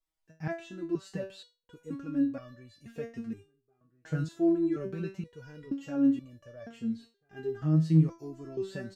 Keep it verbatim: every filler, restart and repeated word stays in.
the actionable steps to implement boundaries effectively, transforming your ability to handle challenging interactions and enhancing your overall sense